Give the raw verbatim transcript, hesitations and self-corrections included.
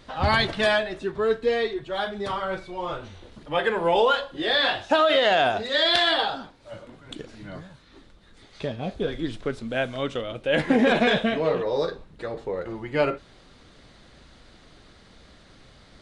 All right, Ken, it's your birthday. You're driving the R S one. Am I gonna roll it? Yes. Hell yeah. Yeah. Ken, I feel like you just put some bad mojo out there. You want to roll it? Go for it. Ooh, we got to.